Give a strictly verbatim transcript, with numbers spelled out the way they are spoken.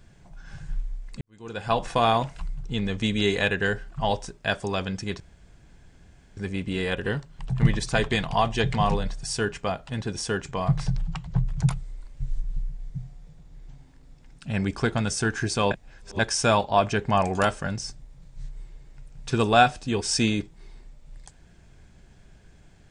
We go to the help file in the V B A editor, Alt F eleven to get to the V B A editor, and we just type in object model into the search bo into the search box, and we click on the search result, Excel object model reference. To the left, you'll see